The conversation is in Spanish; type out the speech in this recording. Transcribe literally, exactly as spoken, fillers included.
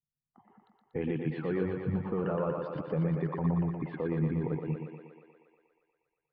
El episodio no fue grabado estrictamente como un episodio en vivo allí.